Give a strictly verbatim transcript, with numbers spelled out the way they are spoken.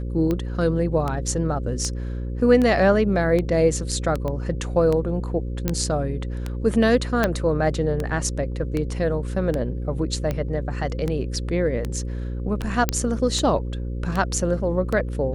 good, homely wives and mothers, who in their early married days of struggle had toiled and cooked and sewed, with no time to imagine an aspect of the eternal feminine of which they had never had any experience, were perhaps a little shocked, perhaps a little regretful,